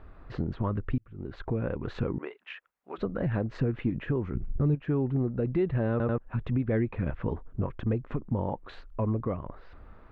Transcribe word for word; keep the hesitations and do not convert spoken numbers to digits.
reasons why the people in the square were so rich was that they had so few children, and the children that they did have had to be very careful not to make footmarks on the grass.